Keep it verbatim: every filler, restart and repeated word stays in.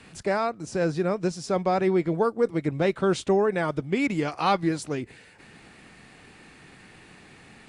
Scout and says, you know, this is somebody we can work with. We can make her story. Now, the media, obviously,